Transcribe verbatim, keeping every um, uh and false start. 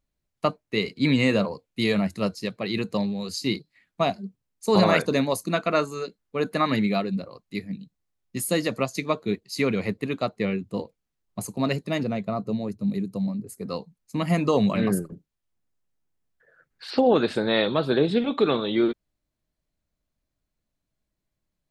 たって意味ねえだろうっていうような人たちやっぱりいると思うし、まあ、そうじゃない人でも少なからず、これって何の意味があるんだろうっていうふうに、実際じゃあプラスチックバッグ使用量減ってるかって言われると、まあ、そこまで減ってないんじゃないかなと思う人もいると思うんですけど、その辺どう思われますか？うん、そうですね。まずレジ袋の有